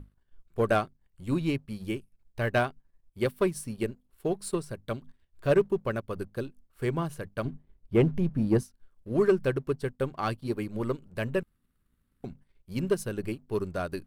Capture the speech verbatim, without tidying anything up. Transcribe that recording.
POTA, UAPA, தடா, FICN, POCSO சட்டம், கருப்பு பண பதுக்கல், ஃபெமா சட்டம், என்டிபிஎஸ், ஊழல் தடுப்புச் சட்டம் ஆகியவை மூலம் தண்டனை இந்த சலுகை பொருந்தாது.